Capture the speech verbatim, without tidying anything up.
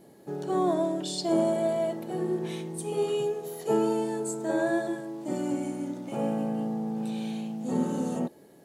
Ton shepherd in fields that they lay in